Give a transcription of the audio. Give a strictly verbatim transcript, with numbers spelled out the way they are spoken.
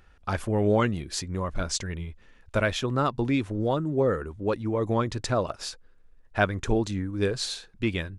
I forewarn you, Signor Pastrini, that I shall not believe one word of what you are going to tell us. Having told you this, begin.